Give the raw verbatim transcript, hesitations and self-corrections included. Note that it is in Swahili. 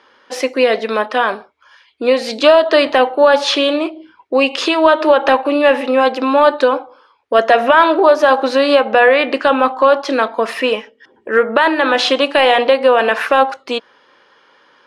siku ya Jumatano. Nyuzi joto itakuwa chini. Wiki watu watakunywa vinywaji moto, watavaa nguo za kuzuia baridi kama koti na kofia. Rubani na mashirika ya ndege wanafaa kuti